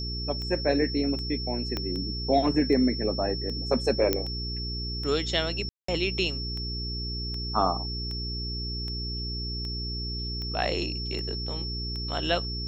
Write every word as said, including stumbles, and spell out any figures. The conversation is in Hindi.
सबसे पहले टीम उसकी कौन सी थी? कौन सी टीम में खेला था आईपीएल में सबसे पहले? रोहित शर्मा की पहली टीम? हाँ भाई ये तो तुम मतलब